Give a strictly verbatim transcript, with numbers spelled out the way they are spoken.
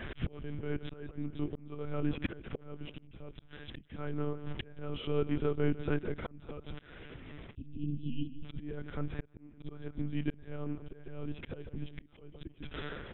vor den Weltzeiten zu unserer Herrlichkeit vorher bestimmt hat, die keiner der Herrscher dieser Weltzeit erkannt hat. Indem sie sie erkannt hätten, so hätten sie den Herrn der Herrlichkeit nicht gekreuzigt,